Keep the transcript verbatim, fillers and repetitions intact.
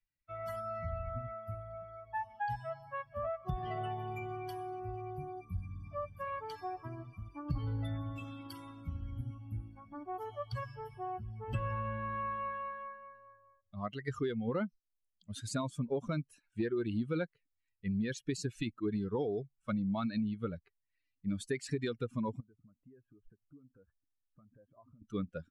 Hartlike goeiemôre. Ons gesels vanoggend weer oor die huwelik en meer spesifiek oor die rol van die man in die huwelik. En ons teksgedeelte vanoggend is Matteus hoofstuk twintig van vers agt en twintig.